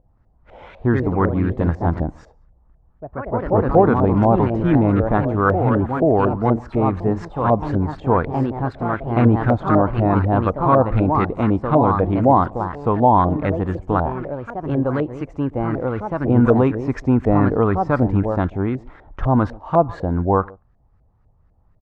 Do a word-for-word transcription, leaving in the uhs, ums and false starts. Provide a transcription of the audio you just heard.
Here's the word used in a sentence. Reportedly, Model T manufacturer Henry Ford once gave this Hobson's choice. Any customer can, any customer can have a car painted any color that he wants, so long as it is black. In the late sixteenth and early seventeenth In the late sixteenth and early seventeenth centuries, Thomas Hobson worked